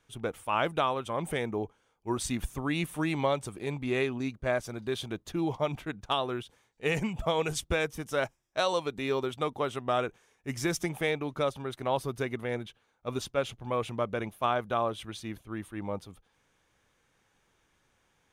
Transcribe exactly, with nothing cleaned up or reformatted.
So bet five dollars on FanDuel will receive three free months of N B A League Pass in addition to two hundred dollars in bonus bets. It's a hell of a deal. There's no question about it. Existing FanDuel customers can also take advantage of the special promotion by betting five dollars to receive three free months of